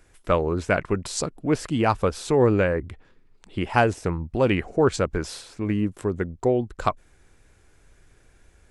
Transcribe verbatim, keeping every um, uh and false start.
fellows that would suck whiskey off a sore leg. He has some bloody horse up his sleeve for the Gold Cup."